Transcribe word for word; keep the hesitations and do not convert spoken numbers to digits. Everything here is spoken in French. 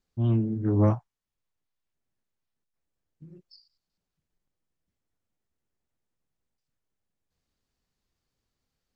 Hmm, je vois.